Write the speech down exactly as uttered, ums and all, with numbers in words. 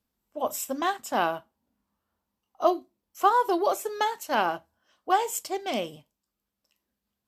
What's the matter? Oh, Father, what's the matter? Where's Timmy?